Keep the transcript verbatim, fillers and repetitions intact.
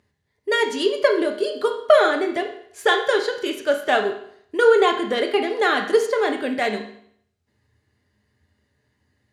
నా జీవితంలోకి గొప్ప ఆనందం, సంతోషం తీసుకొస్తావు. నువ్వు నాకు దొరకడం నా అదృష్టం అనుకుంటాను.